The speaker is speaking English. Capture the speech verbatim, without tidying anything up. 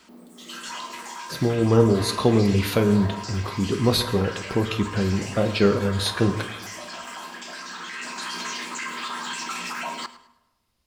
Small mammals commonly found include muskrat, porcupine, badger and skunk.